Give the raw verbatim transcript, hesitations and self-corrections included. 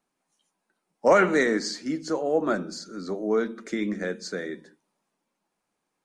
"Always heed the omens," the old king had said.